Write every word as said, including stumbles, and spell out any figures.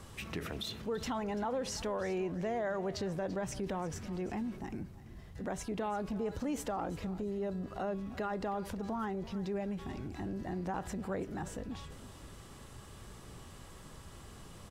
difference. We're telling another story there, which is that rescue dogs can do anything. A rescue dog can be a police dog, can be a, a guide dog for the blind, can do anything, and, and that's a great message.